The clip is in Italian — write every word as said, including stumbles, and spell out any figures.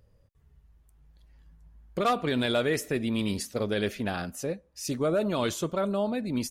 Proprio nella veste di ministro delle finanze si guadagnò il soprannome di mister